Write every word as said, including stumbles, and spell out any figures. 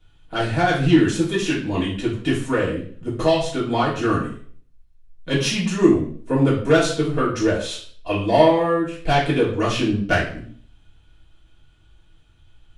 I have here sufficient money to defray the cost of my journey. And she drew from the breast of her dress a large packet of Russian bank.